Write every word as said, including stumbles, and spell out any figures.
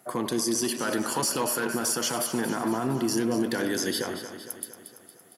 konnte sie sich bei den Crosslauf-Weltmeisterschaften in Amman die Silbermedaille sichern.